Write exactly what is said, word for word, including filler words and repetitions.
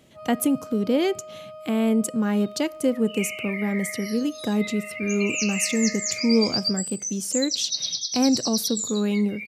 That's included, and my objective with this program is to really guide you through mastering the tool of market research and also growing your